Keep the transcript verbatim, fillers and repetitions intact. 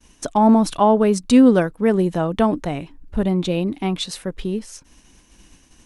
Almost always do lurk really though, don't they? Put in Jane, anxious for peace.